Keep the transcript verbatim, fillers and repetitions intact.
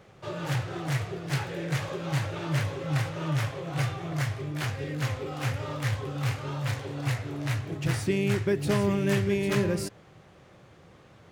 کسی به تو نمیرسه